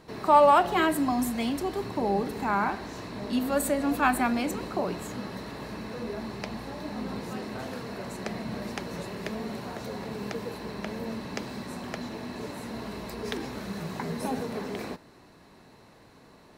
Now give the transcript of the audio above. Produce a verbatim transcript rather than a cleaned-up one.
Coloquem as mãos dentro do couro, tá? E vocês vão fazer a mesma coisa.